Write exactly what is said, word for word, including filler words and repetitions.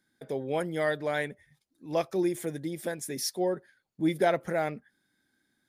at the one yard line. Luckily for the defense, they scored. We've got to put on